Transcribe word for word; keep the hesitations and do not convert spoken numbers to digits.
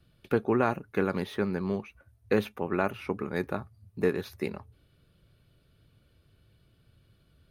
especular que la misión de Mus es poblar su planeta de destino.